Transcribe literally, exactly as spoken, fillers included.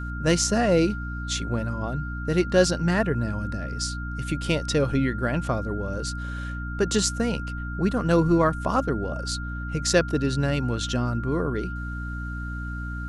They say," she went on, "that it doesn't matter nowadays if you can't tell who your grandfather was. But just think, we don't know who our father was, except that his name was John Bury."